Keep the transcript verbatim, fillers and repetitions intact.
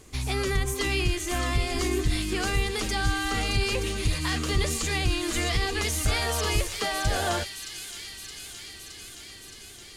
And that's the reason you're in the dark. I've been a stranger ever since we fell.